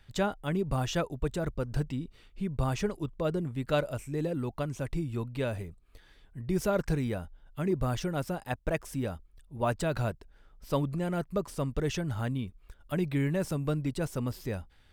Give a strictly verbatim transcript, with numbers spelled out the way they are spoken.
च्या आणि भाषा उपचार पद्धती ही भाषण उत्पादन विकार असलेल्या लोकांसाठी योग्य आहे, डिसार्थरिया आणि भाषणाचा ॲप्रॅक्सिया, वाचाघात, संज्ञानात्मक संप्रेषण हानी आणि गिळण्यासंबंधीच्या समस्या.